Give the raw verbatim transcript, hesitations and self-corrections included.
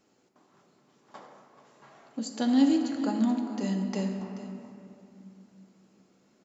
установить канал тнт